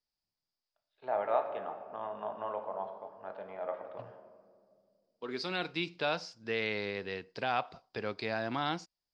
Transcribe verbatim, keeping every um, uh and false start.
La verdad que no, no, no, no lo conozco, no he tenido la fortuna. Porque son artistas de, de trap, pero que además